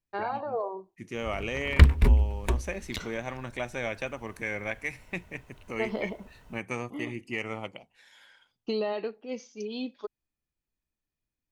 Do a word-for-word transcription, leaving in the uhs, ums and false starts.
Claro. sitio de ballet o no sé si podías darme unas clases de bachata porque de verdad que estoy con estos dos pies izquierdos acá. Claro que sí.